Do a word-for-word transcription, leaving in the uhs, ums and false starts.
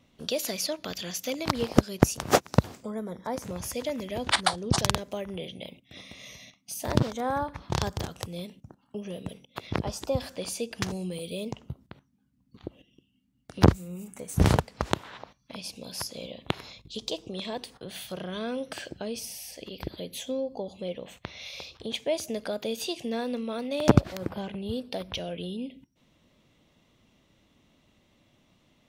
Ես այսօր պատրաստել եմ եկեղեցի, ուրեմն այս մասերը նրա գնալու ճանապարհներն են, սա նրա հատակն է, ուրեմն այստեղ տեսեք մոմեր են, տեսեք այս մասերը, եկեք մի հատ ֆրանկ այս եկեղեցու կողմերով, ինչպես նկատեցիք նա նման է գառնի տաճարին,